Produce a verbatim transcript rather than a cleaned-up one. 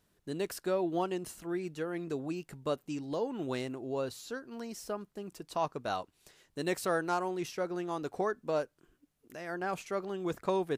The Knicks go one and three during the week, but the lone win was certainly something to talk about. The Knicks are not only struggling on the court, but they are now struggling with COVID.